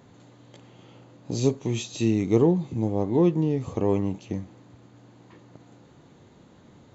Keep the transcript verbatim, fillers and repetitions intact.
запусти игру новогодние хроники